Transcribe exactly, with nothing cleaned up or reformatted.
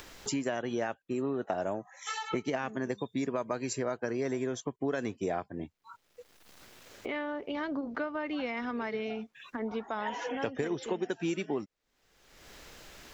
चीज आ रही है आपकी, वो बता रहा हूँ। देखिए आपने देखो पीर बाबा की सेवा करी है लेकिन उसको पूरा नहीं किया आपने। यहाँ गुग्गावाड़ी है हमारे हाँ जी पास। तो फिर उसको भी तो पीर ही बोलते